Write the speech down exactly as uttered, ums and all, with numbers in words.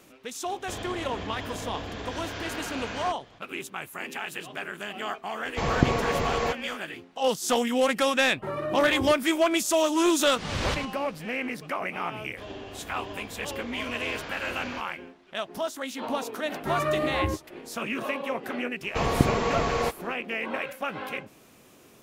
They sold their studio to Microsoft, the worst business in the world. At least my franchise is better than your already burning Trismo community. Oh, so you want to go then? Already one v one me, so a loser. What in God's name is going on here? Scout thinks his community is better than mine. Hell, plus Raging, plus Cringe, plus Demask. So you think your community also knows Friday Night Fun, kid?